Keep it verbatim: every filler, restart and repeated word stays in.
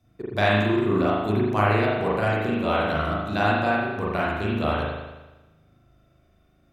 ബാംഗ്ലൂരിലുള്ള ഒരു പഴയ botanical ഗാർഡനാണ് Lalbagh botanical garden.